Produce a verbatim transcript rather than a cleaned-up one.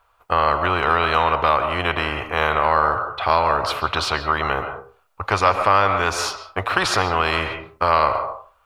uh, really early on about unity and our tolerance for disagreement, because I find this increasingly uh,